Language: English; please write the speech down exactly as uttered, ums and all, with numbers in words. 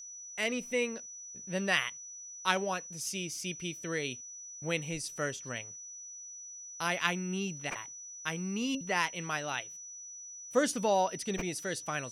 anything than that, I want to see C P three win his first ring. I I need that. I need that in my life. First of all, it's going to be his first finals